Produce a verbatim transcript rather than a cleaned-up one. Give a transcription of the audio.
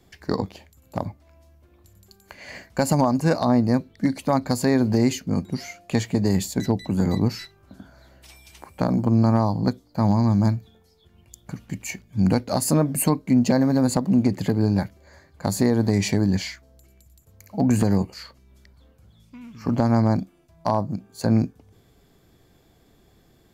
Çıkıyor okey. Tamam. Kasa mantığı aynı. Büyük ihtimal kasa yeri değişmiyordur. Keşke değişse, çok güzel olur. Buradan bunları aldık. Tamam, hemen kırk üç yirmi dört. Aslında bir sonraki güncellemede mesela bunu getirebilirler. Kasa yeri değişebilir. O güzel olur. Şuradan hemen abi senin